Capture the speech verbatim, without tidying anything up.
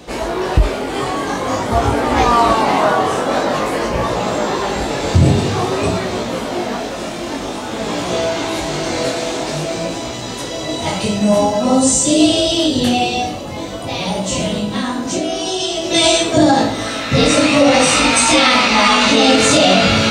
I can almost see it, that dream I'm dreaming, but there's a voice inside my head saying